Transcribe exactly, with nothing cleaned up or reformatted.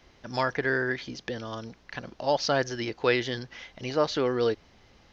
a marketer. He's been on kind of all sides of the equation, and he's also a really